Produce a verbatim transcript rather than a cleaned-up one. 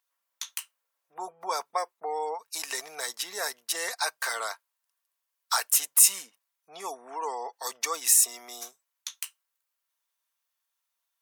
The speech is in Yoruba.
Gbogbo àpapọ̀ ilẹ̀ ní Nàìjíríà jẹ́ àkàrà àti tíì ní òwúrọ̀ ọjọ́ ìsinmi.